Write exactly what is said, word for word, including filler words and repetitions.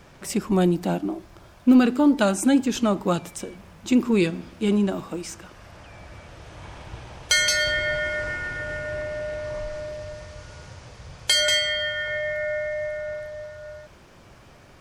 Akcję humanitarną. Numer konta znajdziesz na okładce. Dziękuję. Janina Ochojska.